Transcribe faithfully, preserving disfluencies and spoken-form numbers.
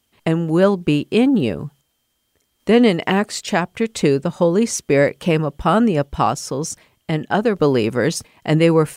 and will be in you. Then in Acts chapter two, the Holy Spirit came upon the apostles and other believers, and they were